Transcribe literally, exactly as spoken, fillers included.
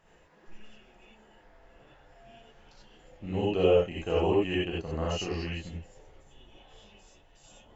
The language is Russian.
Ну да, экология — это наша жизнь.